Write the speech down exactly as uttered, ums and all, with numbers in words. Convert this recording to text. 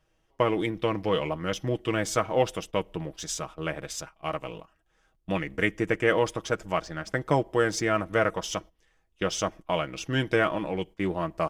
Kamppailuintoon voi olla myös muuttuneissa ostostottumuksissa, lehdessä arvellaan. Moni britti tekee ostokset varsinaisten kauppojen sijaan verkossa, jossa alennusmyyntejä on ollut tiuhaanta